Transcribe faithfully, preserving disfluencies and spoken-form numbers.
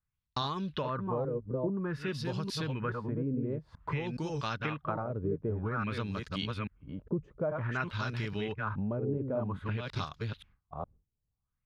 عام طور پر ان میں سے بہت سے مبصرین نے کھو کو قاتل قرار دیتے ہوئے مذمت کی. کچھ کا کہنا تھا کہ وہ مرنے کا مستحق تھا.